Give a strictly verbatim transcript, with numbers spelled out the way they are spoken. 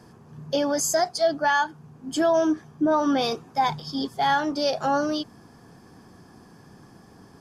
It was such a gradual moment that he found it only